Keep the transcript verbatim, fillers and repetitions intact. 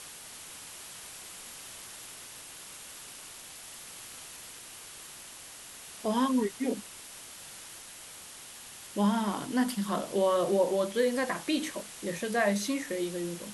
哇，运哇，那挺好的。我我我最近在打壁球，也是在新学一个运动。